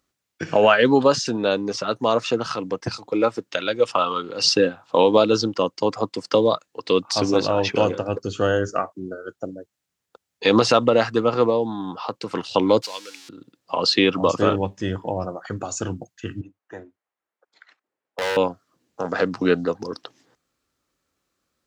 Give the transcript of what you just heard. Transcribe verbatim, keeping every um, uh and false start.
هو عيبه بس ان ان ساعات ما اعرفش ادخل البطيخه كلها في التلاجة فما بيبقاش ساقع، فهو بقى لازم تقطعه تحطه في طبق وتقعد تسيبه حصل يسقع اه وتقعد شويه. تحط شويه يسقع في ال- في التلاجة. يا اما ساعات بريح دماغي بقى وأقوم حاطه في الخلاط وعامل عصير بقى، عصير فاهم؟ البطيخ، اه انا بحب عصير البطيخ جدا. اه انا بحبه جدا برضه.